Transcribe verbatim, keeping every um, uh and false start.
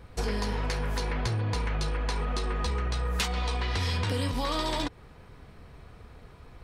But it won't